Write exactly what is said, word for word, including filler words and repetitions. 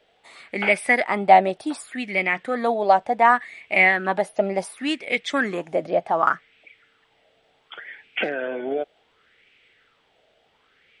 لەسەر ئەندامێتی سوید لە ناتۆ لە وڵاتەدا مەبەستم لە سوید چۆن لێک دەدرێتەوە؟